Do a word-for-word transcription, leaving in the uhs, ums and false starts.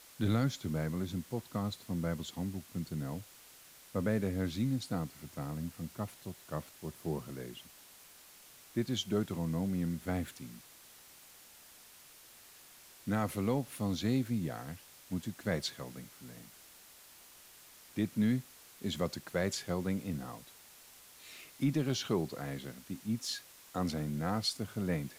De Luisterbijbel is een podcast van bijbelshandboek punt n l, waarbij de herziene statenvertaling van kaft tot kaft wordt voorgelezen. Dit is Deuteronomium vijftien. Na verloop van zeven jaar moet u kwijtschelding verlenen. Dit nu is wat de kwijtschelding inhoudt. Iedere schuldeiser die iets aan zijn naaste geleend